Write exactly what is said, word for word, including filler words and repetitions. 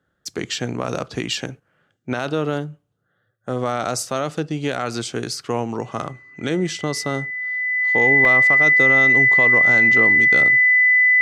اینسپکشن و ادپتیشن ندارن و از طرف دیگه ارزش‌های اسکرام رو هم نمیشناسن. خب و فقط دارن اون کار رو انجام میدن